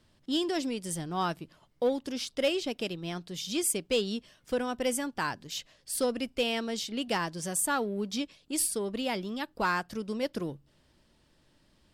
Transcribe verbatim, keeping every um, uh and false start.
E em dois mil e dezenove, outros três requerimentos de C P I foram apresentados sobre temas ligados à saúde e sobre a linha quatro do metrô.